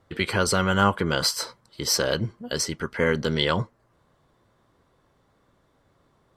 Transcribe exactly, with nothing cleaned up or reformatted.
"Because I'm an alchemist," he said, as he prepared the meal.